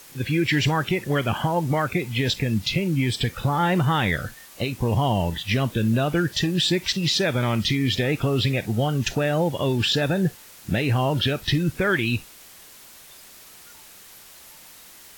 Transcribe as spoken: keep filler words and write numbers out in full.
The futures market, where the hog market just continues to climb higher. April hogs jumped another two sixty-seven on Tuesday, closing at one twelve oh seven. May hogs up two thirty.